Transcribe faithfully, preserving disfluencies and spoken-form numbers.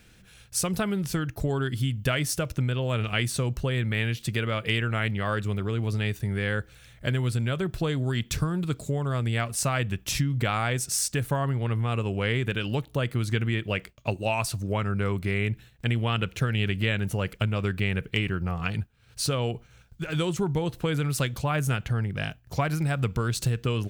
Sometime in the third quarter, he diced up the middle on an I S O play and managed to get about eight or nine yards when there really wasn't anything there. And there was another play where he turned the corner on the outside, the two guys stiff-arming one of them out of the way, that it looked like it was going to be like a loss of one or no gain, and he wound up turning it again into like another gain of eight or nine. So th- those were both plays, and I'm just like, Clyde's not turning that. Clyde doesn't have the burst to hit those